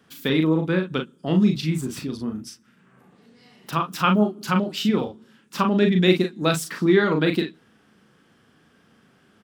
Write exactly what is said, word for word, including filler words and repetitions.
fade a little bit, but only Jesus heals wounds. Time, time, won't, time won't heal. Time will maybe make it less clear. It'll make it